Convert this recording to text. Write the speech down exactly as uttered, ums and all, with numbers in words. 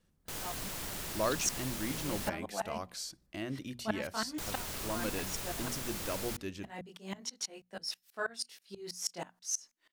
Large and regional bank stocks and E T Fs have plummeted into the double digit. And I began to take those first few steps